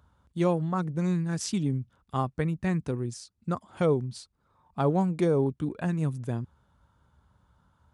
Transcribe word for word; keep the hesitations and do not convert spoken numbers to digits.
Your Magdalene Asylum are penitentiaries, not homes. I won't go to any of them.